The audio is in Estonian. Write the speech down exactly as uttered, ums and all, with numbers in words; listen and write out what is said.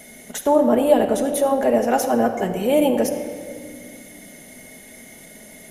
üks Tuur Mariale ka suitsuangerjas rasvane Atlandi heeringas